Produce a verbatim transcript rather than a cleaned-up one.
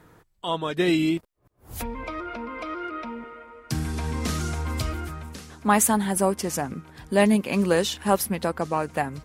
آماده اید؟ My son has autism. Learning English helps me talk about them.